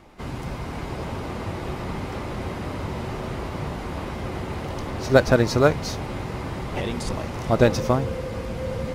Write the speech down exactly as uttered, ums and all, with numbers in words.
Select heading select. Heading select. Identify.